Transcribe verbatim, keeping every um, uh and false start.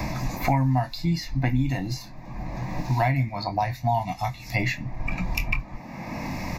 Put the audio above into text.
For Marquise Benitez, writing was a lifelong occupation.